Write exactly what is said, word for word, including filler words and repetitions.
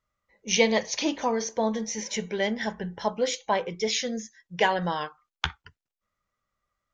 Genet's key correspondences to Blin have been published by Editions Gallimard.